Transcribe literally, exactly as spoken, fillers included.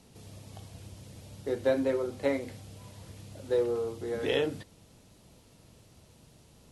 Then they will think they will be... Then